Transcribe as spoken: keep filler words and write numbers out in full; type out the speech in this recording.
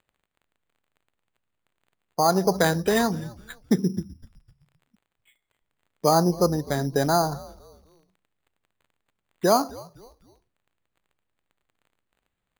पानी को पहनते हैं हम। पानी को नहीं पहनते ना। क्या?